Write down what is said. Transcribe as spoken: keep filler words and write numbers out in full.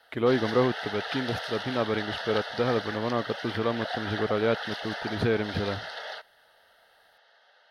Loigom rõhutab, et kindlasti tuleb hinnapäringus pöörata tähelepanu vana katuse lammutamise korral jäätmete utiliseerimisele.